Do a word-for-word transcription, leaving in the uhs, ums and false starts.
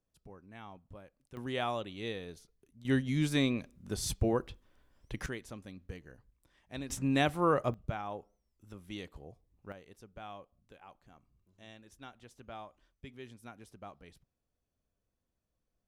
sport now, but the reality is you're using the sport to create something bigger. And it's never about the vehicle, right? It's about the outcome. And it's not just about, Big Vision's not just about baseball.